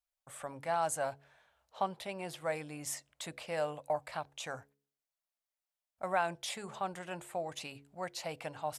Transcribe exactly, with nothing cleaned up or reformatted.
from Gaza, hunting Israelis to kill or capture. Around two hundred forty were taken hostage.